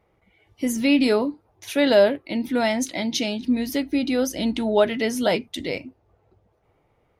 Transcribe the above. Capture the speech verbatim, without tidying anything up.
His video "Thriller" influenced and changed music videos into what it is like today.